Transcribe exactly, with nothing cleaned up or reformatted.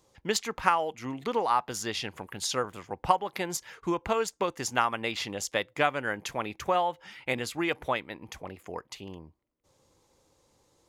Mister Powell drew little opposition from conservative Republicans who opposed both his nomination as Fed governor in twenty twelve and his reappointment in twenty fourteen.